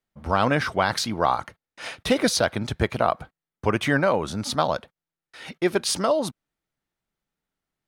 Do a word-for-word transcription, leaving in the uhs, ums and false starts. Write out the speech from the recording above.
brownish, waxy rock. Take a second to pick it up. Put it to your nose and smell it. If it smells